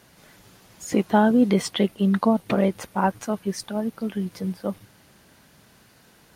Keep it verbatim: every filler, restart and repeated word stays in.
Sitawi District incorporates parts of historical regions of